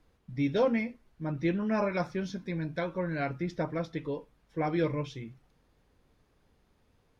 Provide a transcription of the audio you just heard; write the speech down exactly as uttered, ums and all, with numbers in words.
Didone mantiene una relación sentimental con el artista plástico Flavio Rossi.